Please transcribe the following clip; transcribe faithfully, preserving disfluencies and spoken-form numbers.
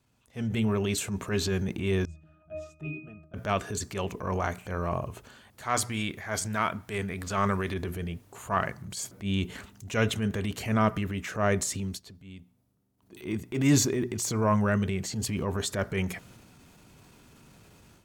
him being released from prison is a statement about his guilt or lack thereof. Cosby has not been exonerated of any crimes. The judgment that he cannot be retried seems to be, it, it is, it, it's the wrong remedy. It seems to be overstepping